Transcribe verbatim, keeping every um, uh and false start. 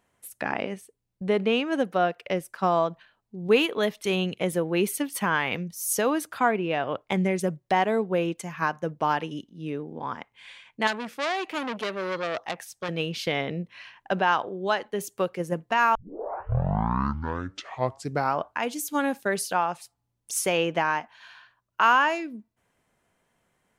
Guys, the name of the book is called Weightlifting is a Waste of Time, So is Cardio, and There's a Better Way to Have the Body You Want. Now, before I kind of give a little explanation about what this book is about, I talked about, I just want to first off say that I